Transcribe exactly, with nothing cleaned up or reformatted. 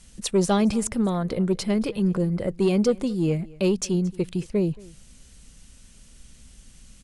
resigned his command and returned to England at the end of the year eighteen fifty-three.